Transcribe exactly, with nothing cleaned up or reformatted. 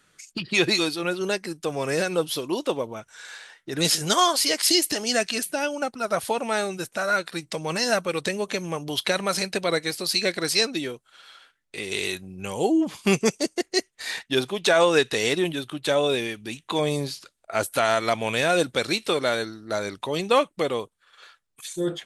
Y yo digo, eso no es una criptomoneda en lo absoluto, papá. Y él me dice, no, sí existe, mira, aquí está una plataforma donde está la criptomoneda, pero tengo que ma- buscar más gente para que esto siga creciendo. Y yo, eh, no, yo he escuchado de Ethereum, yo he escuchado de Bitcoins, hasta la moneda del perrito, la del, la del CoinDog, pero Doge.